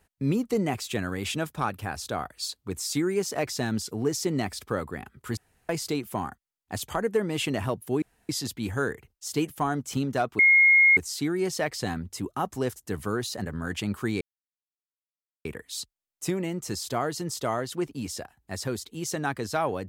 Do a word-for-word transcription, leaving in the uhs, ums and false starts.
Meet the next generation of podcast stars with SiriusXM's Listen Next program, presented by State Farm. As part of their mission to help voices be heard, State Farm teamed up with, with SiriusXM to uplift diverse and emerging creators. Tune in to Stars and Stars with Issa as host Issa Nakazawa